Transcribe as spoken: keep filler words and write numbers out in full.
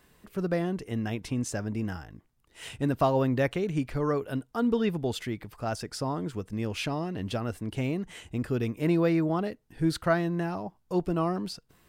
for the band in nineteen seventy-nine. In the following decade, he co-wrote an unbelievable streak of classic songs with Neal Schon and Jonathan Cain, including Any Way You Want It, Who's Crying Now, Open Arms,